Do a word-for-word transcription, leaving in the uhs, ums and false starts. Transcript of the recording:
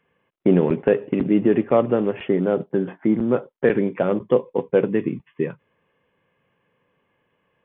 Inoltre, il video ricorda una scena del film "Per incanto o per delizia".